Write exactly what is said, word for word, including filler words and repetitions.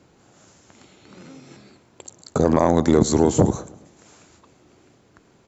каналы для взрослых